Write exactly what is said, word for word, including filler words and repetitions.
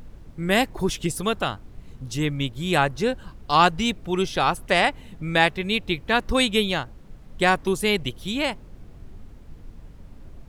में खुशकिस्मत आं जे मिगी अज्ज "आदिपुरुष" आस्तै मैटिनी टिकटां थ्होई गेइयां। क्या तुसें एह् दिक्खी ऐ?